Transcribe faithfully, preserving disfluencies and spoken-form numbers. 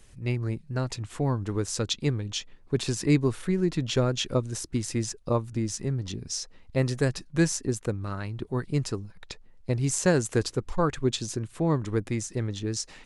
namely not informed with such image, which is able freely to judge of the species of these images, and that this is the mind or intellect. And he says that the part which is informed with these images